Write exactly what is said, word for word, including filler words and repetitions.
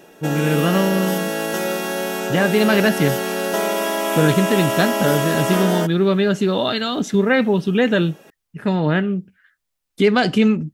Como que de verdad no... Ya no tiene más gracia. Pero a la gente le encanta. Así como mi grupo de amigos, así como, ¡ay no! Su repo, su lethal. Es como, weón. ¿Qué más? ¿Qué,